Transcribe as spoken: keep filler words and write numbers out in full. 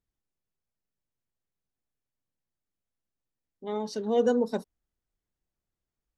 اه عشان هو دمه خفيف.